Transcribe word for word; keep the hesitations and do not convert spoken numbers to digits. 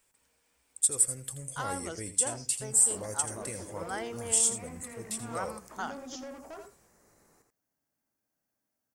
这番通话也被监听弗拉加电话的纳西门托听到了。